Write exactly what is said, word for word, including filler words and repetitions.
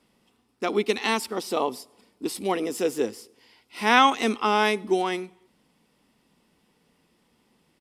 that we can ask ourselves this morning. It says this: how am I going